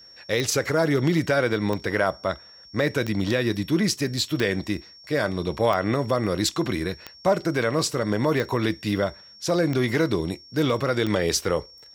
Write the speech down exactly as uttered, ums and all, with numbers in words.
È il sacrario militare del Monte Grappa, meta di migliaia di turisti e di studenti che anno dopo anno vanno a riscoprire parte della nostra memoria collettiva, salendo i gradoni dell'opera del maestro.